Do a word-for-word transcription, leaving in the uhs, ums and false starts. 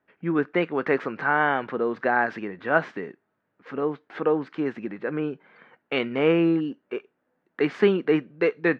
you would think it would take some time for those guys to get adjusted, for those for those kids to get it. I mean, and they they seem they, they they're